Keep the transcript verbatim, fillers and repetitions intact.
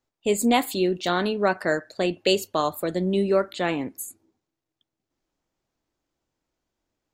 His nephew Johnny Rucker played baseball for the New York Giants.